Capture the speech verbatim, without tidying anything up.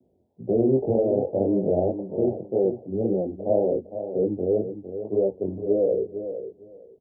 Binghamton and Black Principals Union College, Cambridge, Brooklyn.